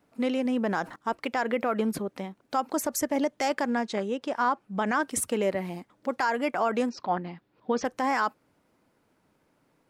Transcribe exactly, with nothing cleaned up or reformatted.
अपने लिए नहीं बनाते, आपके टारगेट ऑडियंस होते हैं। तो आपको सबसे पहले तय करना चाहिए कि आप बना किसके ले रहे हैं, वो टारगेट ऑडियंस कौन है। हो सकता है आप